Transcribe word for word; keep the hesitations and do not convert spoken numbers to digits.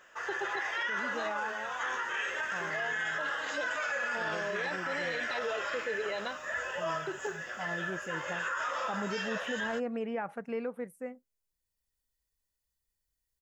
से दिया ना। हाँ ये सही था। अब मुझे पूछ लो भाई, मेरी आफत ले लो फिर से।